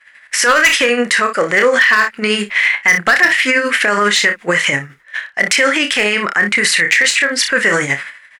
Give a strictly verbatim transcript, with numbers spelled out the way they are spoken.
So the king took a little hackney, and but a few fellowship with him, until he came unto Sir Tristram's pavilion.